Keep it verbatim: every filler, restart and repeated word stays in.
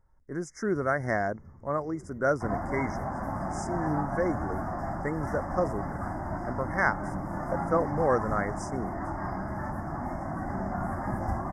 It is true that I had, on at least a dozen occasions, seen vaguely things that puzzled me, and perhaps had felt more than I had seen.